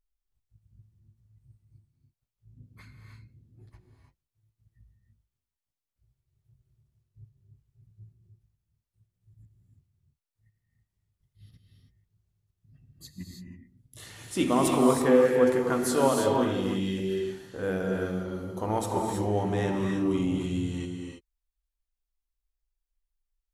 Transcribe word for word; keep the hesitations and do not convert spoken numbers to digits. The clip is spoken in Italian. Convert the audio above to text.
Sì, conosco qualche, qualche canzone, poi eh, conosco più o meno lui